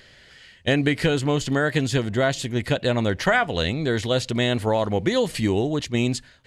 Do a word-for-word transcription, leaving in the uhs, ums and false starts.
And because most Americans have drastically cut down on their traveling, there's less demand for automobile fuel, which means